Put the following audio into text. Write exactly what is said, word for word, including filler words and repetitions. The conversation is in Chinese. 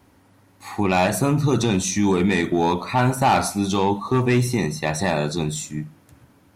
普莱森特镇区为美国堪萨斯州科菲县辖下的镇区。